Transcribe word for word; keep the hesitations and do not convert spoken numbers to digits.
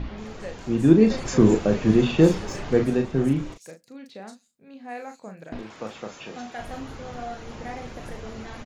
We do this through a judicious, regulatory, Că Tulcea, Mihaela Condra. infrastructure. Constatăm că livrarea este predominantă.